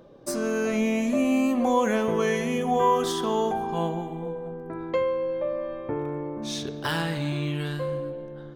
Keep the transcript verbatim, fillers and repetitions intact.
此意默然为我守候，是爱人